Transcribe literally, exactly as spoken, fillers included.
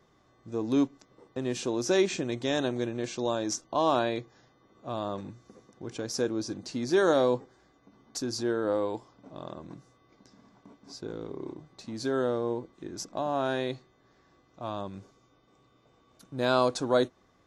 the loop initialization, again, I'm going to initialize I, um, which I said was in T zero, to zero. Um, so T zero is I. Um, now to write